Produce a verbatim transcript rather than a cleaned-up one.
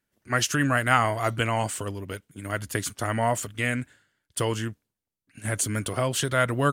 my stream right now, I've been off for a little bit. You know, I had to take some time off. Again, told you, had some mental health shit I had to work